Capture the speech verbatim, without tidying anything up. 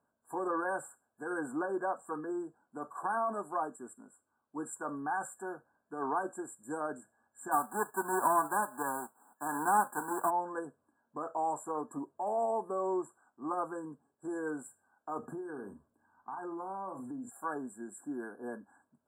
For the rest, there is laid up for me the crown of righteousness, which the Master, the righteous judge, shall give to me on that day, and not to me only, but also to all those loving his appearing. I love these phrases here in